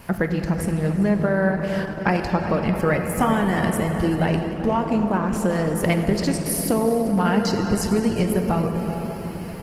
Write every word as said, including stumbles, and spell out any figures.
for detoxing your liver. I talk about infrared saunas and blue light blocking glasses, and there's just so much. This really is about